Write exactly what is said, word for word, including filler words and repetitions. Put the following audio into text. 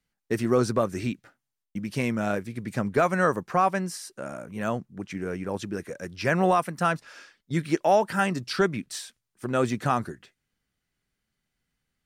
if you rose above the heap. You became, uh, if you could become governor of a province, uh, you know, which you'd, uh, you'd also be like a, a general oftentimes. You could get all kinds of tributes from those you conquered.